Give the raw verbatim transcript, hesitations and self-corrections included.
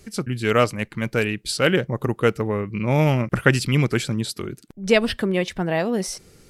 Люди разные комментарии писали вокруг этого, но проходить мимо точно не стоит. Девушка мне очень понравилась.